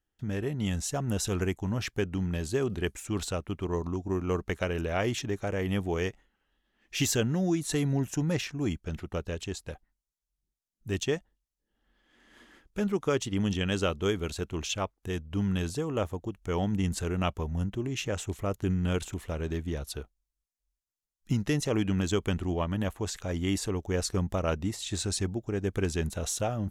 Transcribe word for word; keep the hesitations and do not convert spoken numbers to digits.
Smerenie înseamnă să-L recunoști pe Dumnezeu drept sursa tuturor lucrurilor pe care le ai și de care ai nevoie și să nu uiți să-i mulțumești Lui pentru toate acestea. De ce? Pentru că, citim în Geneza doi, versetul șapte, Dumnezeu l-a făcut pe om din țărâna pământului și a suflat în nări suflare de viață. Intenția lui Dumnezeu pentru oameni a fost ca ei să locuiască în paradis și să se bucure de prezența sa în